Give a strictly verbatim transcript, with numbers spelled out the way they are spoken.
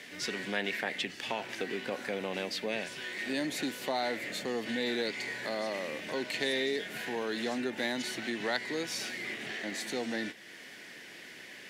sort of manufactured pop that we've got going on elsewhere. The M C five sort of made it uh, okay for younger bands to be reckless and still maintain